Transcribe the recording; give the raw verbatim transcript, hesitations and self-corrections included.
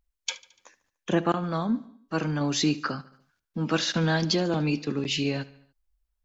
Rep el nom per Nausica, un personatge de la mitologia.